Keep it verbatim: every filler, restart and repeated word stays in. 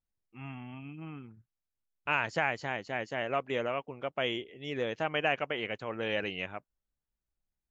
อืมอ่าใช่ใช่ใช่ใช่รอบเดียวแล้วก็คุณก็ไปนี่เลยถ้าไม่ได้ก็ไปเอกชนเลยอะไรอย่างเงี้ยครับ